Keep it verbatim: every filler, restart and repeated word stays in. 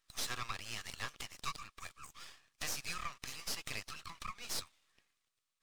acusar a María delante de todo el pueblo, decidió romper en secreto el compromiso.